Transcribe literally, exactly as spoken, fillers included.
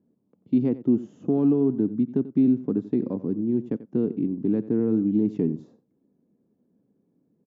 He had to swallow the bitter pill for the sake of a new chapter in bilateral relations.